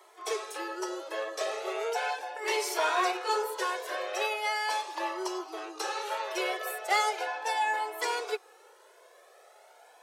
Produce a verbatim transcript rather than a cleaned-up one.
Recycle starts with me and you. Kids, tell your parents and your